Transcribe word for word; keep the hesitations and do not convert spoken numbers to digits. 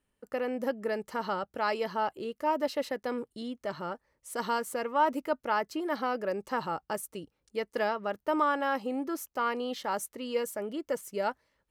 मकरन्धग्रन्थः प्रायः एकादशशतं ई तः सः सर्वाधिकप्राचीनः ग्रन्थः अस्ति यत्र वर्तमान हिन्दुस्तानी शास्त्रीय सङ्गीतस्य